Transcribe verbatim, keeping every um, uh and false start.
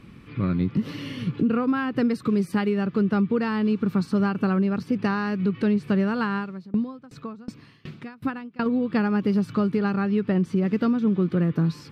Bona nit. Roma també és comissari d'art contemporani, professor d'art a la universitat, doctor en història de l'art, vaja, moltes coses que faran que algú que ara mateix escolti la ràdio pensi: aquest home és un culturetes.